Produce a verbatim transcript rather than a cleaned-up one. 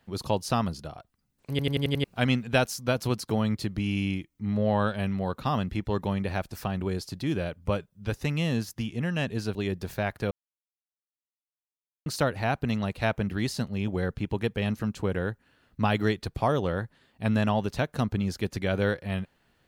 was called Samizdat. I mean, that's that's what's going to be more and more common. People are going to have to find ways to do that. But the thing is, the internet is a de facto start happening like happened recently where people get banned from Twitter, migrate to Parler, and then all the tech companies get together and